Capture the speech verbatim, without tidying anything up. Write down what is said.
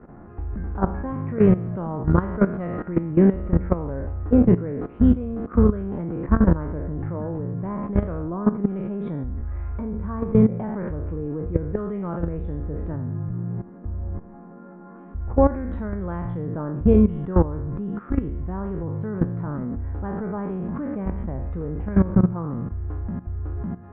A factory-installed Microtech three unit controller integrates heating, cooling, and economizer control with BACnet or LAN communications and ties in effortlessly with your building automation system. Quarter-turn latches on hinged doors decrease valuable service time by providing quick access to internal components.